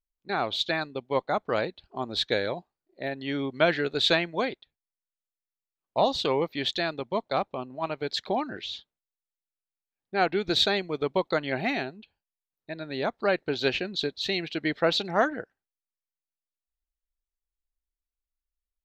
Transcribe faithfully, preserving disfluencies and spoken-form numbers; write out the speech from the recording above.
Now stand the book upright on the scale and you measure the same weight. Also, if you stand the book up on one of its corners. Now do the same with the book on your hand, and in the upright positions it seems to be pressing harder.